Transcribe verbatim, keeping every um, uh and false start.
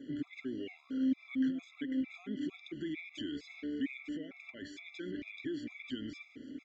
conflict of the ages, being fought by Satan, his legions,